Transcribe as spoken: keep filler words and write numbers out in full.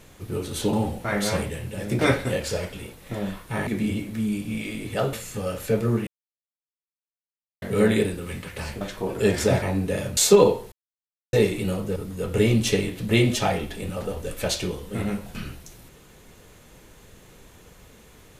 There was a song outside, and I think yeah, exactly. Yeah. And we we held uh, February earlier in the winter time. Much colder. Exactly. And um, so, say you know the the brain child, brainchild, you know, of the, the festival. Mm-hmm. You know.